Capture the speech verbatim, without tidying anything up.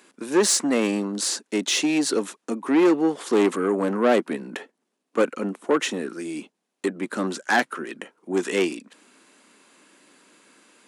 This names a cheese of agreeable flavor when ripened, but unfortunately, it becomes acrid with age.